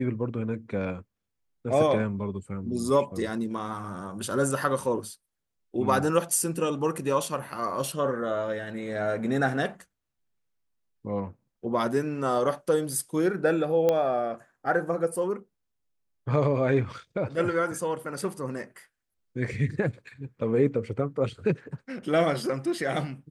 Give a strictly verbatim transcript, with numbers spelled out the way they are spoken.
ستيفل برضه هناك آه، نفس اه الكلام برضه، فاهم؟ بالظبط، ف... يعني ما مش ألذ حاجه خالص. مم. وبعدين رحت السنترال بارك، دي اشهر اشهر آه، يعني آه، جنينه هناك. اه وبعدين آه، رحت تايمز سكوير، ده اللي هو آه، عارف بهجت صابر، اه ايوه. ده اللي بيقعد يصور فيه، انا شفته هناك. طب ايه، طب شتمت ولا؟ لا ما شتمتوش يا عم.